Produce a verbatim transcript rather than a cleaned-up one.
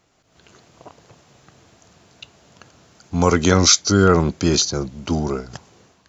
моргенштерн песня дура